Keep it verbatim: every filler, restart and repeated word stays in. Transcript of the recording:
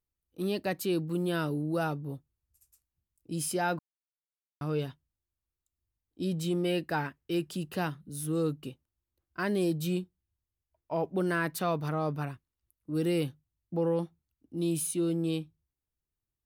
ihe kacha ebunye a ugbu a bụ isi agụ ahụ ya. Iji mee ka ekike a zuo oke, a na-eji ọkpụ na-acha ọbara ọbara were kpụrụ n'isi onye